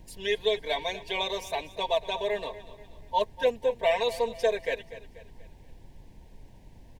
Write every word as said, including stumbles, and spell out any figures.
କାଶ୍ମୀରର ଗ୍ରାମାଞ୍ଚଳର ଶାନ୍ତ ବାତାବରଣ ଅତ୍ୟନ୍ତ ପ୍ରାଣ ସଞ୍ଚାରକାରୀ।